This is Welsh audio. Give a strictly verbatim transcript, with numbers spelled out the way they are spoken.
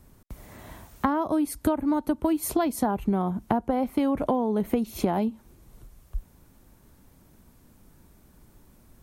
A oes gormod o bwyslais arno, a beth yw'r ôl-effeithiau?